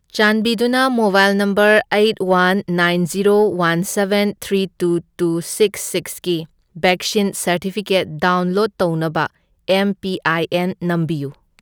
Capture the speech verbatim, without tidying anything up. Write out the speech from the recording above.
ꯆꯥꯟꯕꯤꯗꯨꯅ mobile number eight, one, nine, zero, one, seven, three, two, two, six, ꯁꯤꯛꯁꯀꯤ vaccine certificate download ꯇꯧꯅꯕ M P I and ꯅꯝꯕꯤꯌꯨ꯫